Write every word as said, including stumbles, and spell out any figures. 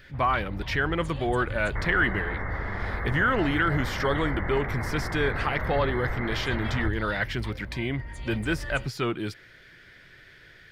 Byam, the chairman of the board at Terryberry. If you're a leader who's struggling to build consistent, high-quality recognition into your interactions with your team, then this episode is